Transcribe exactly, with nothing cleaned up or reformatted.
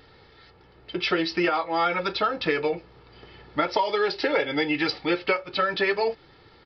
to trace the outline of the turntable. That's all there is to it. And then you just lift up the turntable,